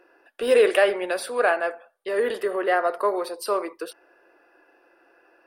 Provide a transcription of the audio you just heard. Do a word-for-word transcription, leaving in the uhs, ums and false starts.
Piiril käimine suureneb ja üldjuhul jäävad kogused soovitust.